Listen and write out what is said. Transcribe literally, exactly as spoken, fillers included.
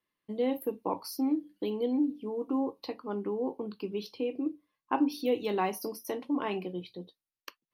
Für Boxen, Ringen, Judo, Taekwondo und Gewichtheben haben hier ihr Leistungszentrum eingerichtet.